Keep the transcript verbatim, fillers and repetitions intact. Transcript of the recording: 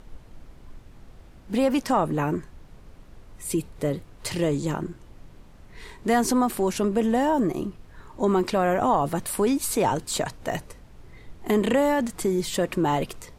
Bredvid tavlan sitter tröjan. Den som man får som belöning om man klarar av att få i sig allt köttet. En röd t-shirt märkt